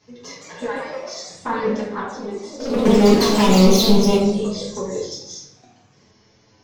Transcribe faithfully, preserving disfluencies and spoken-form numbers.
Find apartment.